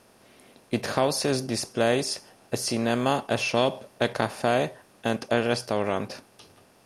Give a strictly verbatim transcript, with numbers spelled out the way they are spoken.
It houses displays, a cinema, a shop, a cafe and a restaurant.